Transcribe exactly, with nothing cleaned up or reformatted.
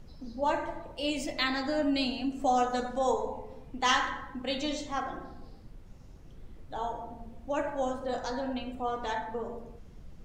What is another name for the bow that bridges heaven? Now, what was the other name for that bow?